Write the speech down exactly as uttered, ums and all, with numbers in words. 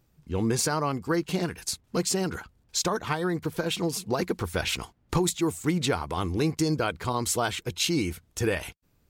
You'll miss out on great candidates like Sandra. Start hiring professionals like a professional. Post your free job on linkedin dot com slash achieve today.